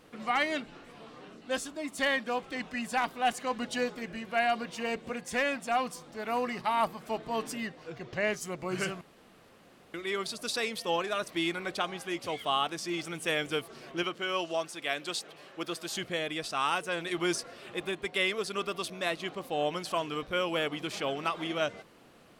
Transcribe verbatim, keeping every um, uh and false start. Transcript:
Bayern, listen, they turned up, they beat Atletico Madrid, they beat Real Madrid, but it turns out they're only half a football team compared to the boys. It was just the same story that it's been in the Champions League so far this season in terms of Liverpool once again just with just the superior side, and it was it, the, the game was another just measured performance from Liverpool where we just shown that we were